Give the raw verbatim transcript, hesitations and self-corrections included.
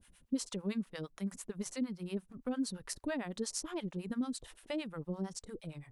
Mister Wingfield thinks the vicinity of Brunswick Square decidedly the most favorable as to air.